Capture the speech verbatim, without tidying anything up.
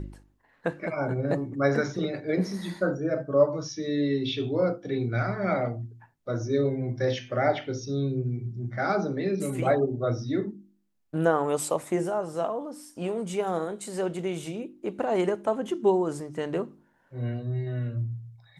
Caramba, mas assim, antes de fazer a prova, você chegou a treinar, fazer um teste prático assim em casa mesmo, um Sim. bairro vazio? Não, eu só fiz as aulas e um dia antes eu dirigi e pra ele eu tava de boas, entendeu? Hum.